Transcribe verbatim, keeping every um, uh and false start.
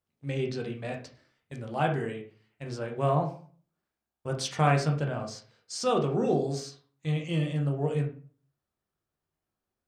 maids that he met in the library, and he's like, well, let's try something else. So the rules in in, in the world in